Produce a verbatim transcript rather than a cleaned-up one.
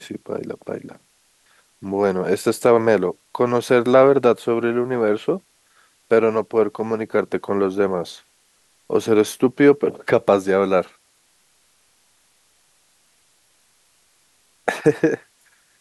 Sí, paila, paila. Bueno, esta está melo. Conocer la verdad sobre el universo, pero no poder comunicarte con los demás. O ser estúpido, pero capaz de hablar.